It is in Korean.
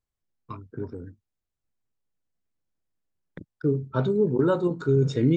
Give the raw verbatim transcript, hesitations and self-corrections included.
아, 그래서요. 그 바둑을 몰라도 그 재미